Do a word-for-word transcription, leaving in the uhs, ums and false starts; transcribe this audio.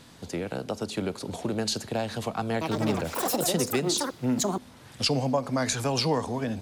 Dat het je lukt om goede mensen te krijgen voor aanmerkelijk minder. Dat vind ik winst. Hmm. Sommige banken maken zich wel zorgen, hoor, in